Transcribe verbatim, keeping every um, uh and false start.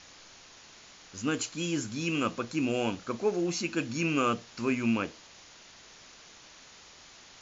Значки из гимна, покемон. Какого усика гимна, твою мать?